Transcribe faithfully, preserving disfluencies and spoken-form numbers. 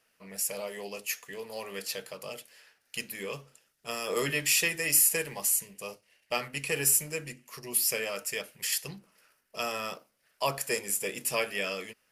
mesela yola çıkıyor Norveç'e kadar gidiyor. Ee, öyle bir şey de isterim aslında. Ben bir keresinde bir kruz seyahati yapmıştım. Ee, Akdeniz'de İtalya,